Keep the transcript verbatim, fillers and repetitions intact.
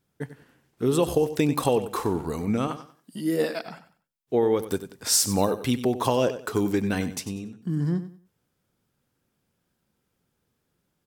There was a whole thing called Corona. Yeah. Or what the smart people call it, COVID nineteen. Mm-hmm.